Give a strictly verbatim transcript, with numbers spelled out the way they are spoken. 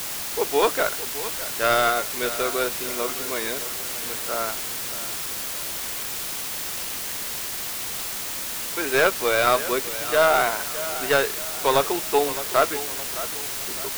Pô, boa, cara. Pô, boa, cara. Já começou agora assim, logo de manhã. Começar. Pois é, pô, é uma bug que já, já coloca o tom, sabe?